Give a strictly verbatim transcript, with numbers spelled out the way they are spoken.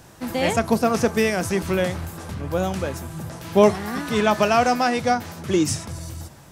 ¿De? Esas cosas no se piden así, Flen. ¿Me puedes dar un beso? Por, ah. ¿Y la palabra mágica? Please.